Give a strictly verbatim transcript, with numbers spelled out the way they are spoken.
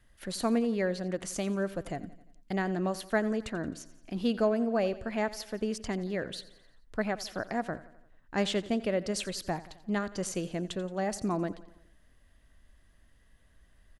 for so many years under the same roof with him, and on the most friendly terms, and he going away perhaps for these ten years, perhaps forever. I should think it a disrespect not to see him to the last moment.